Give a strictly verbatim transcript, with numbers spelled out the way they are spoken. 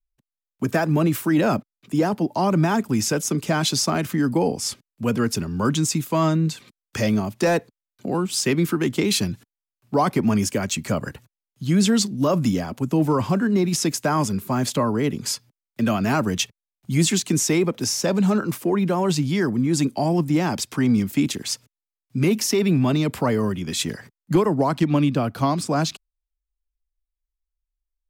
With that money freed up, the app will automatically set some cash aside for your goals, whether it's an emergency fund, paying off debt, or saving for vacation. Rocket Money's got you covered. Users love the app with over one hundred eighty-six thousand five-star ratings. And on average, users can save up to seven hundred forty dollars a year when using all of the app's premium features. Make saving money a priority this year. Go to rocketmoney.com slash